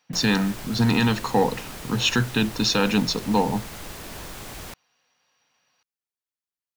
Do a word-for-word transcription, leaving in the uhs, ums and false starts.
Its Inn was an inn of court, restricted to serjeants at law.